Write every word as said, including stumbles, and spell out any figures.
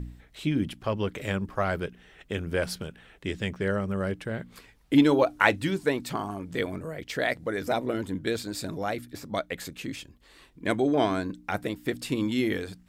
Huge public and private investment. Do you think they're on the right track? You know what? I do think, Tom, they're on the right track. But as I've learned in business and life, it's about execution. Number one, I think fifteen years,